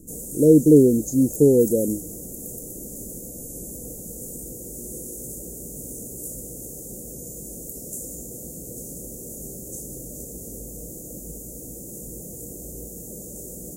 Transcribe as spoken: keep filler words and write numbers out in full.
Low blue in G four again.